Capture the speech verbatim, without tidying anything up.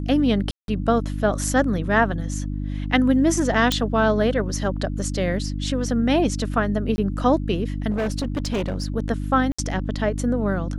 Amy and Katie both felt suddenly ravenous, and when Missus Ash a while later was helped up the stairs, she was amazed to find them eating cold beef and roasted potatoes with the finest appetites in the world.